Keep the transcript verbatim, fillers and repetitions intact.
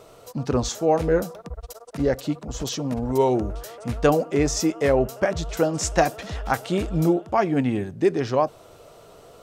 um transformer e aqui como se fosse um row. Então esse é o Pad Tran Step aqui no Pioneer D D J.